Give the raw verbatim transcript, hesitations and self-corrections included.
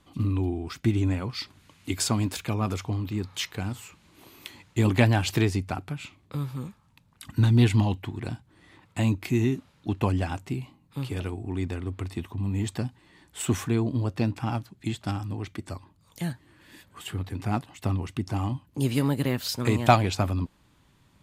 nos Pirineus e que são intercaladas com um dia de descanso, ele ganha as três etapas, uhum. na mesma altura em que o Togliatti, uhum. que era o líder do Partido Comunista, sofreu um atentado e está no hospital. Ah. Sofreu um atentado, está no hospital. E havia uma greve, se não me engano. A Itália estava no...